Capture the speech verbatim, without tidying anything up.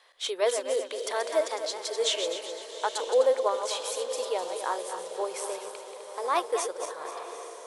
She resolutely turned her attention to the shrew, until all at once she seemed to hear Miss Allison's voice saying, "I like this little hand.